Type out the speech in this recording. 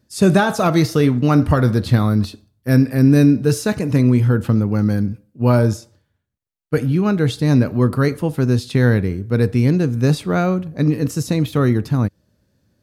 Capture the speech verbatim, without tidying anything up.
So that's obviously one part of the challenge. And and then the second thing we heard from the women was, but you understand that we're grateful for this charity, but at the end of this road, and it's the same story you're telling,